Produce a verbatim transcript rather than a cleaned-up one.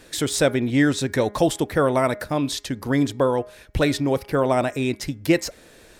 Six or seven years ago, Coastal Carolina comes to Greensboro, plays North Carolina A and T, gets